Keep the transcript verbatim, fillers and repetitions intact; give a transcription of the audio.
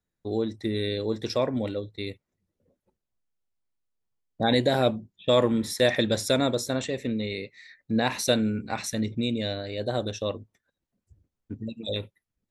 وقلت قلت شرم ولا قلت ايه؟ يعني دهب، شرم، الساحل. بس انا بس انا شايف ان ان احسن احسن اتنين، يا يا دهب يا شرم. انت ايه رايك؟